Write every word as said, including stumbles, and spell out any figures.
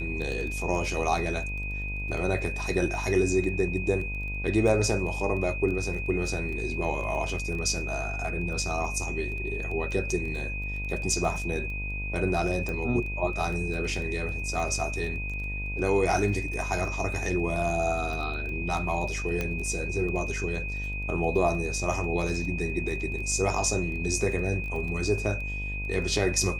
الفراشه والعجله. بامانه كانت حاجه حاجه لذيذه جدا جدا. باجي بقى مثلا مؤخرا بقى كل مثلا كل مثلا اسبوع او عشرة ايام مثلا ارن مثلا على واحد صاحبي هو كابتن كابتن سباحه في نادي، برن عليا انت موجود؟ مم. اه تعالى ننزل يا باشا، نجي مثلا ساعه ساعتين، لو علمتك حاجه حركه حلوه نلعب مع بعض شويه، نس- نسابق بعض شويه. الموضوع يعني الصراحه الموضوع لذيذ جدا جدا جدا. السباحه اصلا ميزتها كمان او مميزاتها هي بتشغل جسمك